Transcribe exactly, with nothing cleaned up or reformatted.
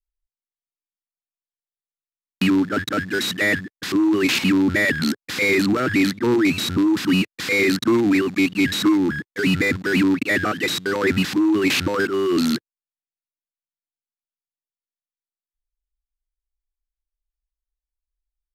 You don't understand, foolish humans. Phase one is going smoothly. Phase two will begin soon. Remember, you cannot destroy the foolish mortals.